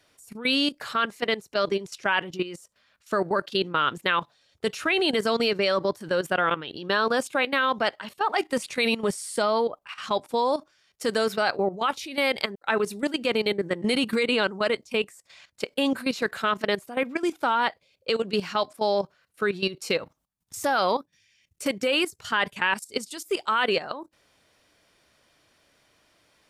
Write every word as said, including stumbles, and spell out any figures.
three confidence building strategies for working moms. Now, the training is only available to those that are on my email list right now, but I felt like this training was so helpful to those that were watching it. And I was really getting into the nitty gritty on what it takes to increase your confidence that I really thought it would be helpful for you too. So today's podcast is just the audio